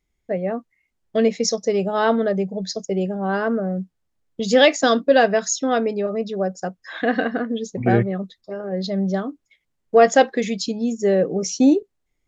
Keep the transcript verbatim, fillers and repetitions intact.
d'ailleurs. On est fait sur Telegram, on a des groupes sur Telegram. euh. Je dirais que c'est un peu la version améliorée du WhatsApp. Je sais pas, Ok. mais en tout cas, euh, j'aime bien. WhatsApp que j'utilise euh, aussi.